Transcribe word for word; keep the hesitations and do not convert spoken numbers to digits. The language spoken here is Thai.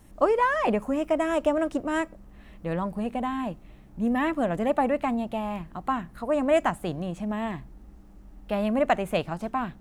เอ้ยได้เดี๋ยวคุยให้ก็ได้แกไม่ต้องคิดมากเดี๋ยวลองคุยให้ก็ได้ดีมากเผื่อเราจะได้ไปด้วยกันไงแกเอาป่ะเขาก็ยังไม่ได้ตัดสินนี่ใช่ไหมแกยังไม่ได้ปฏิเสธเขาใช่ป่ะ